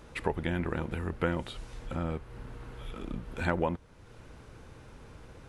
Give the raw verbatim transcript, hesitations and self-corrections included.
There's propaganda out there about uh, how one